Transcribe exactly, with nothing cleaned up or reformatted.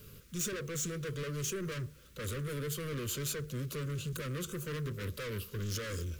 Dice la presidenta Claudia Sheinbaum, tras el regreso de los seis activistas mexicanos que fueron deportados por Israel.